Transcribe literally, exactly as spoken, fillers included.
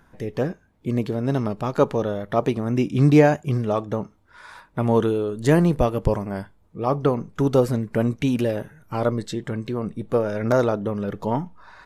Theatre. இன்றைக்கி வந்து நம்ம பார்க்க போகிற டாபிக் வந்து இந்தியா இன் லாக்டவுன். நம்ம ஒரு ஜேர்னி பார்க்க போகிறோங்க. லாக்டவுன் டூ தௌசண்ட் டுவெண்ட்டியில் ஆரம்பித்து டுவெண்ட்டி ஒன் இப்போ ரெண்டாவது லாக்டவுனில் இருக்கோம்.